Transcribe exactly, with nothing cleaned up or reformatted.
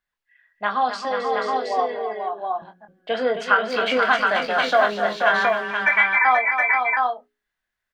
然后是，然后是我我就是长期去看的一个兽医，兽医他哦哦哦。